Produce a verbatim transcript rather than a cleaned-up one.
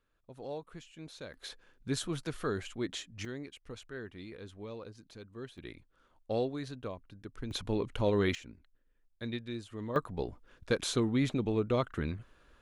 Of all Christian sects, this was the first which, during its prosperity as well as its adversity, always adopted the principle of toleration, and it is remarkable that so reasonable a doctrine